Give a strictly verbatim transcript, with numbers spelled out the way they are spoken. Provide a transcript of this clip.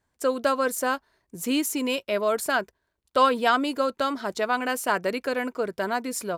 चवदा वर्सा Zee cine यॅवॉर्ड्सांत तो यामी गौतम हाचे वांगडा सादरीकरण करतना दिसलो.